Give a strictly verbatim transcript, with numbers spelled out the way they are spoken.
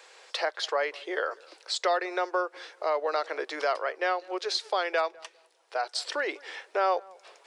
text right here. Starting number, uh, we're not going to do that right now. We'll just find out that's three. Now,